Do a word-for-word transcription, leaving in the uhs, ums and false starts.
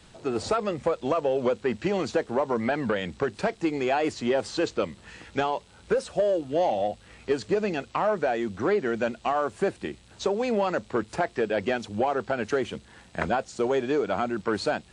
The seven-foot level with the peel and stick rubber membrane protecting the I C F system. Now, this whole wall is giving an R value greater than R fifty. So we want to protect it against water penetration. And that's the way to do it, one hundred percent.